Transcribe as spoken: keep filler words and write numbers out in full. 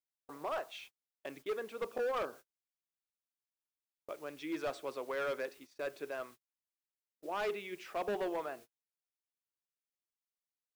much and given to the poor. But when Jesus was aware of it, he said to them, "Why do you trouble the woman?